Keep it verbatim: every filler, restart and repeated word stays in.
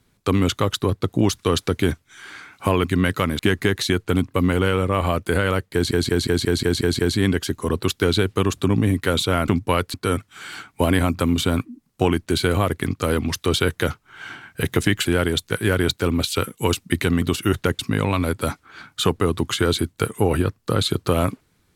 mutta myös kaksituhattakuusitoistakin hallikin mekanismia keksi, että nytpä meillä ei ole rahaa tehdä eläkkeisiä indeksikorotusta, ja se ei perustunut mihinkään säännön paitsioon, vaan ihan tämmöiseen poliittiseen harkintaan, ja musta olisi ehkä, ehkä fiksu järjestelmässä olisi pikemmin yhtäksi, jolla näitä sopeutuksia sitten ohjattaisiin, ja tämä